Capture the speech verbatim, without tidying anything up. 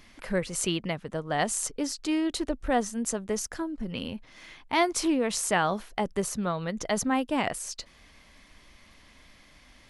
Courtesy, nevertheless, is due to the presence of this company, and to yourself at this moment as my guest.